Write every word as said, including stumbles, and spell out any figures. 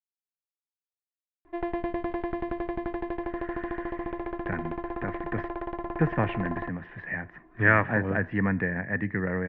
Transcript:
Dann, das, das, das war schon ein bisschen was fürs Herz. Ja, voll. Als, als jemand, der Eddie Guerrero